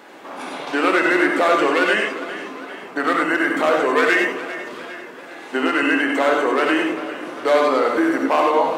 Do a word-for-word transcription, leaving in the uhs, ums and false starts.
They know they need the tithe already. They know they need the tithe already. They know they need the tithe already. That's uh, this is the parlor.